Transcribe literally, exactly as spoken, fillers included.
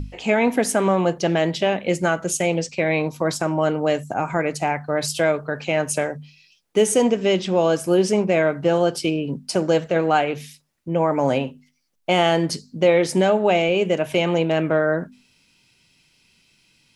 Caring for someone with dementia is not the same as caring for someone with a heart attack or a stroke or cancer. This individual is losing their ability to live their life normally. And there's no way that a family member